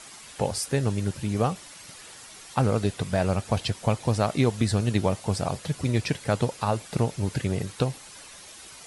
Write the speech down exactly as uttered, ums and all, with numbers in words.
poste, non mi nutriva. Allora ho detto, beh, allora qua c'è qualcosa, io ho bisogno di qualcos'altro, e quindi ho cercato altro nutrimento.